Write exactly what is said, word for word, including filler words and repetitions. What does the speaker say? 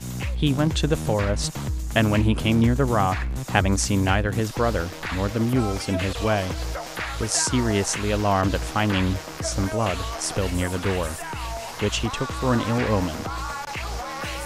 He went to the forest, and when he came near the rock, having seen neither his brother nor the mules in his way, was seriously alarmed at finding some blood spilled near the door, which he took for an ill omen.